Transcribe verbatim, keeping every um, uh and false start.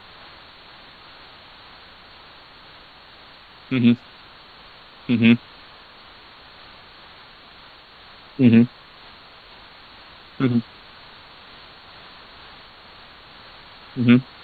Mhm. Mhm. Mhm. Mhm. Mhm.